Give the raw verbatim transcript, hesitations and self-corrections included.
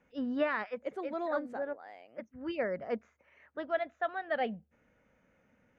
Yeah, it's it's a it's little a unsettling. Little, it's weird. It's like when it's someone that I